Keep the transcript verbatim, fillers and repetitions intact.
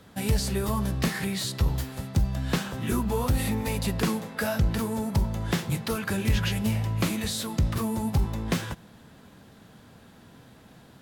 А если он и ты Христов, любовь имейте друг к другу, не только лишь к жене или супругу.